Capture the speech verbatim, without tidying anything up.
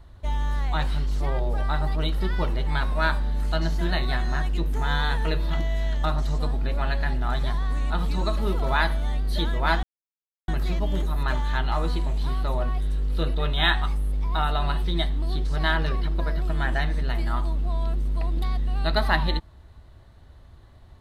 ออยคอนโทรลออยคอนโทรลนี่ซื้อขวดเล็กมาเพราะว่าตอนนั้นซื้อหลายอย่างมากจุกมากก็เลยออยคอนโทรลกระปุกเล็กมาแล้วกันเนาะเนี่ยออยคอนโทรลก็คือแบบว่าฉีดแบบว่าเหมือนที่ควบคุมความมันคันเอาไว้ฉีดตรงทีโซนส่วนตัวเนี้ยลองลาสติ้งเนี่ยฉีดทั่วหน้าเลยทับกันไปทับกันมาได้ไม่เป็นไรเนาะแล้วก็สาเหตุ